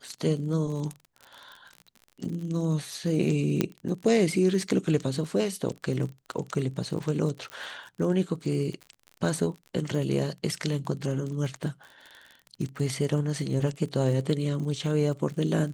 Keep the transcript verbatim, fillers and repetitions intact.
Usted no, no se, no puede decir es que lo que le pasó fue esto, o que lo, o que le pasó fue lo otro. Lo único que pasó en realidad es que la encontraron muerta y pues era una señora que todavía tenía mucha vida por delante